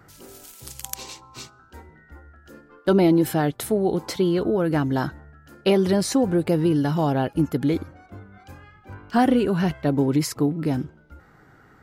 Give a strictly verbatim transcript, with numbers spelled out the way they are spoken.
De är ungefär två och tre år gamla. Äldre än så brukar vilda harar inte bli. Harry och Herta bor i skogen.